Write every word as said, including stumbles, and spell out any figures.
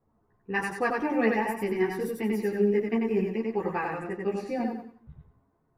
Las cuatro ruedas tenían suspensión independiente por barras de torsión.